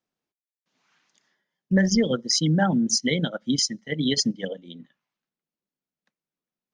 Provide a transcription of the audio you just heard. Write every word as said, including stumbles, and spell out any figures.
Maziɣ d Sima mmeslayen ɣef yisental i asen-d-yeɣlin.